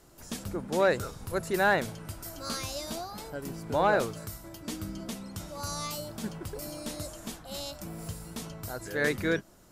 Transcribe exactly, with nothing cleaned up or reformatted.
Good boy. What's your name? Miles. How do you spell Miles. That? Y E S. That's very good.